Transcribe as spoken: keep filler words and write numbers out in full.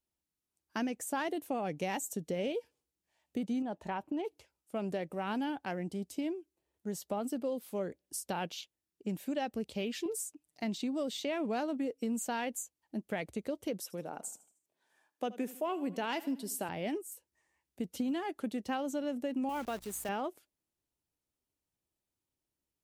I'm excited for our guest today, Bedina Tratnik from the Agrana R and D team, responsible for starch in food applications, and she will share valuable insights and practical tips with us. But before we dive into science, Bedina, could you tell us a little bit more about yourself?